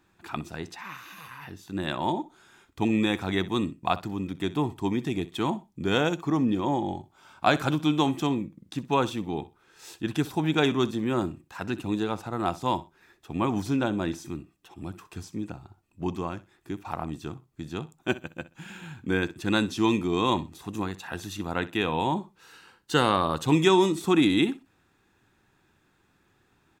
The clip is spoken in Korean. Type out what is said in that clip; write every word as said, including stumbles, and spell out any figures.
감사히 잘 쓰네요. 동네 가게분, 마트분들께도 도움이 되겠죠? 네, 그럼요. 아이, 가족들도 엄청 기뻐하시고 이렇게 소비가 이루어지면 다들 경제가 살아나서 정말 웃을 날만 있으면 정말 좋겠습니다. 모두와 그 바람이죠. 그죠? 네, 재난지원금 소중하게 잘 쓰시기 바랄게요. 자, 정겨운 소리.